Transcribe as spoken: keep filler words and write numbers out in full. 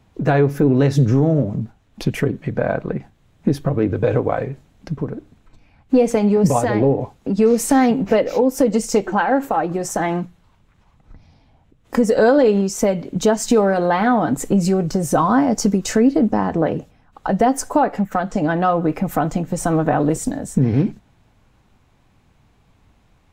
they'll feel less drawn to treat me badly, is probably the better way to put it. Yes, and you're by saying, the law. You're saying, but also just to clarify, you're saying, because earlier you said just your allowance is your desire to be treated badly. That's quite confronting. I know we're confronting for some of our listeners. Mm-hmm.